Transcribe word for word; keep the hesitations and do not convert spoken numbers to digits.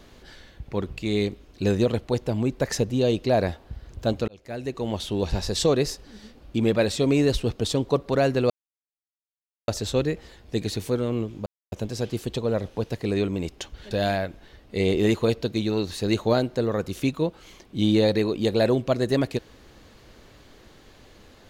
porque les dio respuestas muy taxativas y claras, tanto al alcalde como a sus asesores, y me pareció a mí de su expresión corporal de los asesores de que se fueron bastante satisfechos con las respuestas que le dio el ministro. O sea, eh, le dijo esto que yo se dijo antes, lo ratifico, y, agregó, y aclaró un par de temas que